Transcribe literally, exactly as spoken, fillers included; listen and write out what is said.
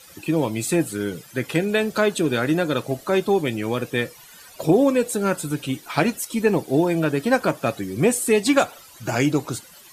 昨日は見せず、で、県連会長でありながら国会答弁に追われて、高熱が続き、張り付きでの応援ができなかったというメッセージが代読